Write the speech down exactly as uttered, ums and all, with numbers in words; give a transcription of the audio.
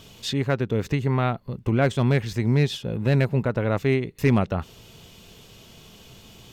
είχατε το ευτύχημα, τουλάχιστον μέχρι στιγμής δεν έχουν καταγραφεί θύματα.